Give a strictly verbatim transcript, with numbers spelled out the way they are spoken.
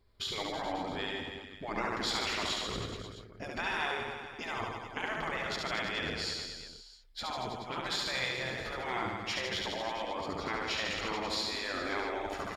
So we're all to be one hundred percent trustworthy. And that, you know, everybody has good ideas. So obviously, if we want to change the world with a climate change policy or an animal